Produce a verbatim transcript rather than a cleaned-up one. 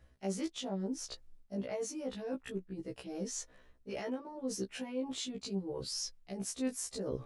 As it chanced, and as he had hoped would be the case, the animal was a trained shooting horse, and stood still,